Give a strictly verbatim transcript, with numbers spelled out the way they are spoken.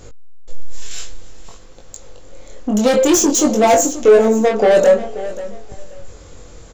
две тысячи двадцать первого года